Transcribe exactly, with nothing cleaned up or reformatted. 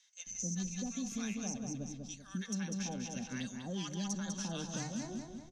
In his second profile, he earned a title shot. I want a title shot.